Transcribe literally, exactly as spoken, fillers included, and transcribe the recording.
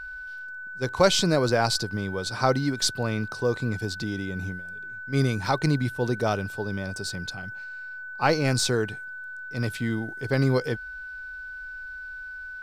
The question that was asked of me was, how do you explain cloaking of his deity and humanity? Meaning, how can he be fully God and fully man at the same time? I answered, and if you, if anyone, if